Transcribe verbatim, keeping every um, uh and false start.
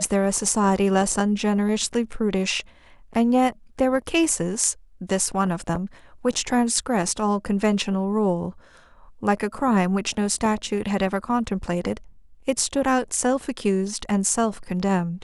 Is there a society less ungenerously prudish? And yet there were cases, this one of them, which transgressed all conventional rule. Like a crime which no statute had ever contemplated, it stood out self-accused and self-condemned.